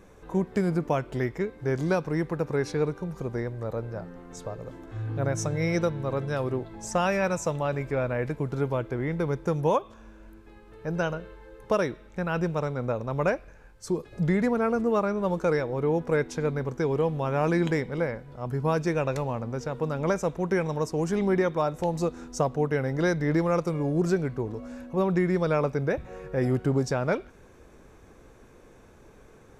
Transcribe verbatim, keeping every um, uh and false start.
കൂട്ടിനൊരു പാട്ടിലേക്ക് എല്ലാ പ്രിയപ്പെട്ട പ്രേക്ഷകർക്കും ഹൃദയം നിറഞ്ഞ സ്വാഗതം. അങ്ങനെ സംഗീതം നിറഞ്ഞ ഒരു സായാഹ്നം സമ്മാനിക്കുവാനായിട്ട് കൂട്ടിനൊരു പാട്ട് വീണ്ടും എത്തുമ്പോൾ എന്താണ് പറയൂ. ഞാൻ ആദ്യം പറയുന്നത് എന്താണ്, നമ്മുടെ ഡി ഡി മലയാളം എന്ന് പറയുന്നത് നമുക്കറിയാം ഓരോ പ്രേക്ഷകരുടെയും പ്രത്യേക ഓരോ മലയാളികളുടെയും അല്ലേ അവിഭാജ്യ ഘടകമാണ്. എന്താ വെച്ചാൽ അപ്പോൾ ഞങ്ങളെ സപ്പോർട്ട് ചെയ്യണം, നമ്മുടെ സോഷ്യൽ മീഡിയ പ്ലാറ്റ്ഫോംസ് സപ്പോർട്ട് ചെയ്യണം, എങ്കിലേ ഡി ഡി മലയാളത്തിന് ഒരു ഊർജ്ജം കിട്ടുള്ളൂ. അപ്പോൾ നമ്മൾ ഡി ഡി മലയാളത്തിൻ്റെ യൂട്യൂബ് ചാനൽ